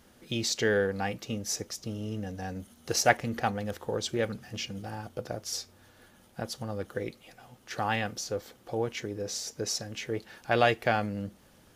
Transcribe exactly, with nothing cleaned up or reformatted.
Easter nineteen sixteen, and then the Second Coming, of course. We haven't mentioned that, but that's that's one of the great, you know, triumphs of poetry this this century. I like um,